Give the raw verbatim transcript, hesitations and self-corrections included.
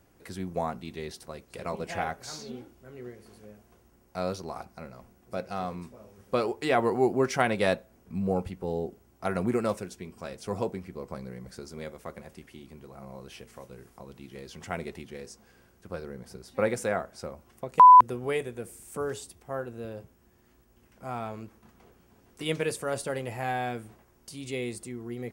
because we want D Js to like get all the tracks. How many, how many remixes do we have? Uh, there's a lot. I don't know, but um, but yeah, we're, we're we're trying to get more people. I don't know. We don't know if it's being played, so we're hoping people are playing the remixes, and we have a fucking F T P you can do all the shit for all the all the D Js. I'm trying to get D Js to play the remixes, but I guess they are. So fuck yeah. The way that the first part of the um, the impetus for us starting to have D Js do remix